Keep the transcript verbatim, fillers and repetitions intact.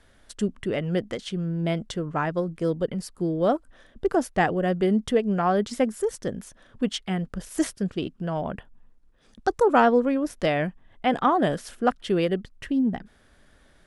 stoop to admit that she meant to rival Gilbert in schoolwork, because that would have been to acknowledge his existence, which Anne persistently ignored. But the rivalry was there, and honors fluctuated between them.